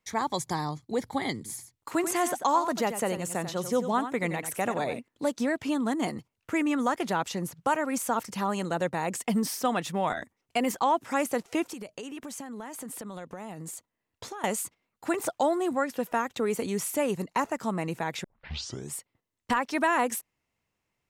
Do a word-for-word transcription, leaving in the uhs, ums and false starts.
travel style with Quince. Quince has all the jet-setting essentials you'll want for your next getaway, like European linen, premium luggage options, buttery soft Italian leather bags, and so much more. And is all priced at fifty to eighty percent less than similar brands. Plus, Quince only works with factories that use safe and ethical manufacturing processes. Pack your bags